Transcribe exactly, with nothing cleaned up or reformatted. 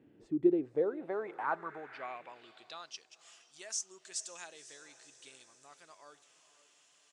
who did a very, very admirable job on Luka Doncic. Yes, Luka still had a very good game. I'm not going to argue.